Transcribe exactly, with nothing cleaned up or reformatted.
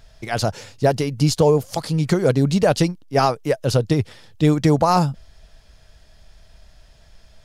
Altså, ja, de, de står jo fucking i kø, og det er jo de der ting, jeg, jeg, altså, det, det, er jo, det er jo bare...